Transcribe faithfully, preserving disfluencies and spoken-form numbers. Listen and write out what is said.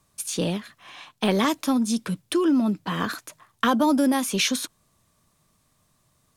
Elle attendit que tout le monde parte, abandonna ses chaussons